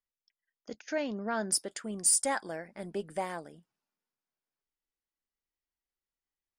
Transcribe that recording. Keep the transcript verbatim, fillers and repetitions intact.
The train runs between Stettler and Big Valley.